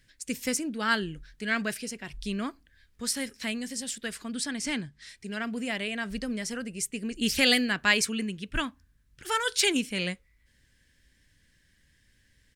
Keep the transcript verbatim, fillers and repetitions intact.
στη θέση του άλλου. Την ώρα που εύχεσαι καρκίνο, πώς θα, θα ένιωθες αν σου το ευχόντουσαν εσένα. Την ώρα που διαρρέει ένα βίντεο μιας ερωτικής στιγμής, ήθελε να πάει σε όλη την Κύπρο. Προφανώς δεν ήθελε.